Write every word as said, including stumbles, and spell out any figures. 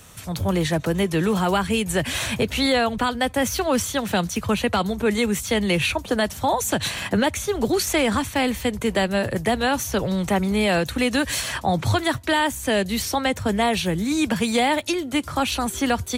affronteront les Japonais de l'Urawa Reeds. Et puis, euh, on parle natation aussi. On fait un petit crochet par Montpellier où se tiennent les championnats de France. Maxime Grousset et Raphaël Fente-Damers ont terminé euh, tous les deux en première place du cent mètres nage libre hier. Ils décrochent ainsi leur ticket